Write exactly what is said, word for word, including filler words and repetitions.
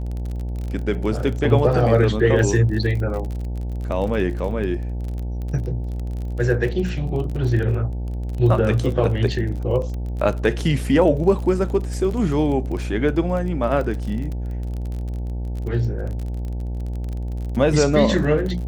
Que depois eu tenho que pegar uma também. Não tá na hora de pegar a cerveja ainda não. Calma aí, calma aí. Mas até que enfim o gol do Cruzeiro, né? Mudando até que, totalmente até, aí o cofre. Até que enfim alguma coisa aconteceu no jogo, pô. Chega, deu uma animada aqui. Pois é. Mas é, não. Speedrun de